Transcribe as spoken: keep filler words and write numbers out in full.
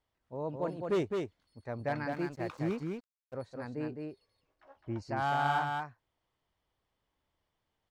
Oh, pon I B. Mudah-mudahan nanti, nanti jadi, jadi terus, terus nanti bisa